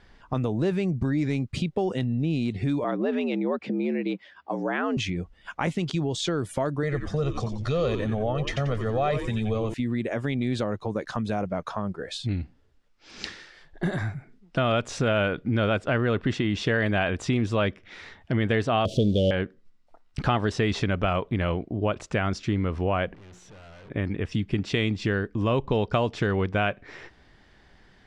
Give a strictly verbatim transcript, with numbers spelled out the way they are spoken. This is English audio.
on the living, breathing people in need who are living in your community around you, I think you will serve far greater political good in the long term of your life than you will if you read every news article that comes out about Congress. Hmm. No, that's uh, no, that's I really appreciate you sharing that. It seems like, I mean, there's often the conversation about, you know, what's downstream of what, and if you can change your local culture, would that